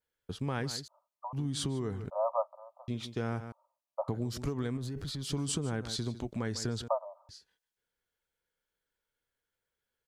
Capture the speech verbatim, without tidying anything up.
Mas tudo isso a gente tá com alguns problemas e precisa solucionar, precisa um pouco mais transparência.